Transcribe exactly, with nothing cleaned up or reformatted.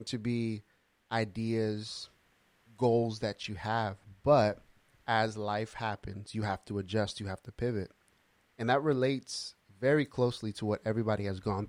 to be ideas, goals that you have. But as life happens, you have to adjust, you have to pivot. And that relates very closely to what everybody has gone